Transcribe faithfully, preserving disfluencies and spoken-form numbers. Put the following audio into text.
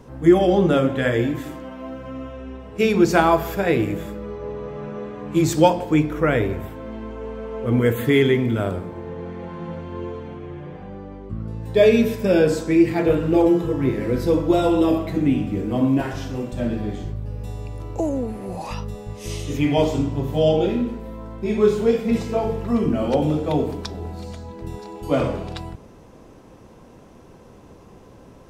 We all know Dave. He was our fave. He's what we crave when we're feeling low. Dave Thursby had a long career as a well-loved comedian on national television. Oh. If he wasn't performing, he was with his dog Bruno on the golf course. Well,